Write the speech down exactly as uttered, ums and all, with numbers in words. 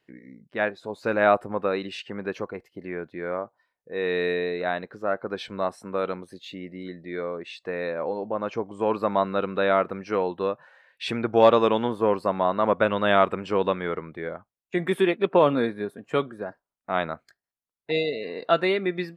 Gel sosyal hayatımı da ilişkimi de çok etkiliyor diyor. Ee, yani kız arkadaşımla aslında aramız hiç iyi değil diyor. İşte o bana çok zor zamanlarımda yardımcı oldu. Şimdi bu aralar onun zor zamanı ama ben ona yardımcı olamıyorum diyor. Çünkü sürekli porno izliyorsun. Çok güzel. Aynen. Ee, Adayemi biz